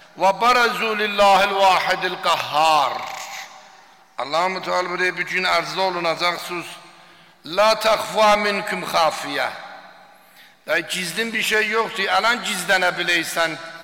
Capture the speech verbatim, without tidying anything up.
وبرزوا لله الواحد القهار. Allah Teala buraya bütün arzda olunacaksınız. La takfa minkum hafiye. Yani gizlin bir şey yoktu. Alan gizlenebileysen